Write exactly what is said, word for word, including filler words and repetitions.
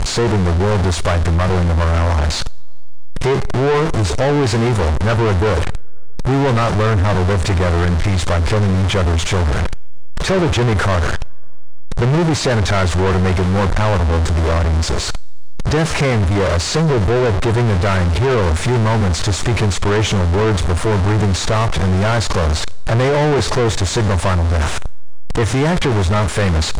saving the world despite the muddling of our allies. Hate, war is always an evil, never a good. We will not learn how to live together in peace by killing each other's children. Tilda Jimmy Carter. The movie sanitized war to make it more palatable to the audiences. Death came via a single bullet, giving the dying hero a few moments to speak inspirational words before breathing stopped and the eyes closed, and they always closed to signal final death. If the actor was not famous,